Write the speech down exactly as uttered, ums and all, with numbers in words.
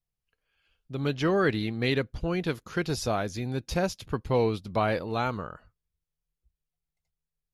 The majority made a point of criticizing the test proposed by Lamer.